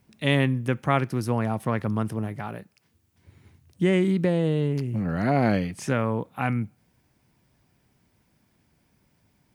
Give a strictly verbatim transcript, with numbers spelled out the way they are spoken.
And the product was only out for like a month when I got it. Yay, eBay. All right. So I'm